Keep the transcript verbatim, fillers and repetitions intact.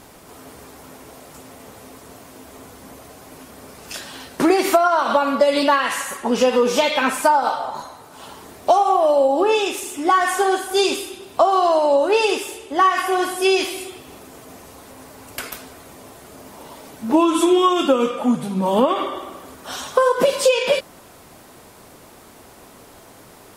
Plus fort, bande de limaces, ou je vous jette un sort. Oh oui, la saucisse. Oh oui, la saucisse. Besoin d'un coup de main? Oh, pitié, pitié.